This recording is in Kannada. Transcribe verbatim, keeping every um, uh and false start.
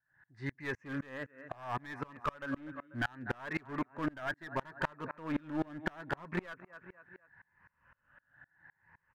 ಜಿ ಪಿ ಎಸ್ ಇಲ್ಲದೆ ಆ ಅಮೆಜಾನ್ ಕಾಡಲ್ಲಿ ನಾನ್ ದಾರಿ ಹುಡುಕೊಂಡು ಆಚೆ ಬರಕ್ಕಾಗುತ್ತೋ ಇಲ್ವೋ ಅಂತ ಗಾಬರಿ ಆಗ